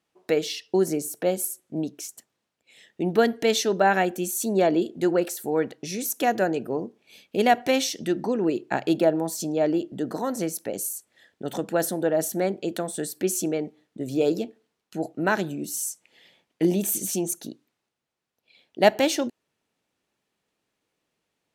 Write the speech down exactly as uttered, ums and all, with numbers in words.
pêche aux espèces mixtes. Une bonne pêche au bar a été signalée de Wexford jusqu'à Donegal et la pêche de Galway a également signalé de grandes espèces. Notre poisson de la semaine étant ce spécimen de vieille pour Mariusz Lisinski. La pêche au